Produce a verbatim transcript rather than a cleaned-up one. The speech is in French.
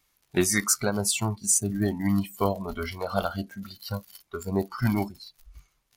Les exclamations qui saluaient l'uniforme de général républicain devenaient plus nourries.